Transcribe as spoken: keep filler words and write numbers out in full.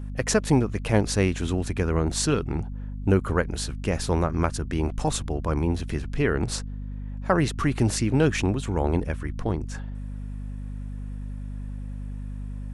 Accepting that the Count's age was altogether uncertain, no correctness of guess on that matter being possible by means of his appearance, Harry's preconceived notion was wrong in every point.